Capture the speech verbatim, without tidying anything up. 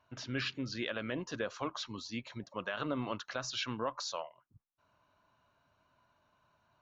mischten sie Elemente der Volksmusik mit modernem und klassischem Rocksong.